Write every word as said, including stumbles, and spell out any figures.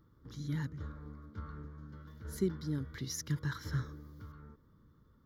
Viable, c'est bien plus qu'un parfum.